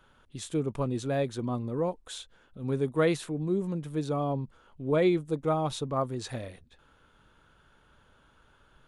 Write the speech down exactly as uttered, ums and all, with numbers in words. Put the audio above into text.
He stood upon his legs among the rocks, and with a graceful movement of his arm waved the glass above his head.